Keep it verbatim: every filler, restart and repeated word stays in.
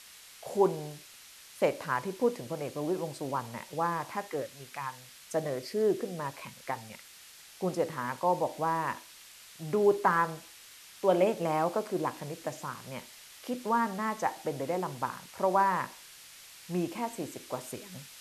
คุณเศรษฐาที่พูดถึงพลเอกประวิตรวงษ์สุวรรณเนี่ยว่าถ้าเกิดมีการเสนอชื่อขึ้นมาแข่งกันเนี่ยคุณเศรษฐาก็บอกว่าดูตามตัวเลขแล้วก็คือหลักคณิตศาสตร์เนี่ยคิดว่าน่าจะเป็นไปได้ลำบากเพราะว่ามีแค่สี่สิบกว่าเสียง